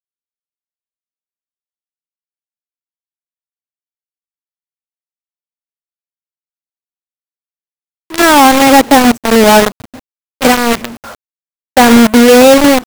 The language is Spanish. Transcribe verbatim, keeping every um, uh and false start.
No, no era tan saludable. Era también